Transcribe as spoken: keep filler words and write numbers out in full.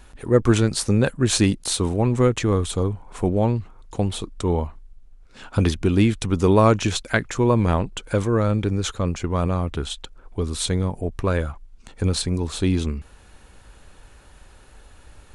It represents the net receipts of one virtuoso for one concert tour, and is believed to be the largest actual amount ever earned in this country by an artist, whether singer or player, in a single season.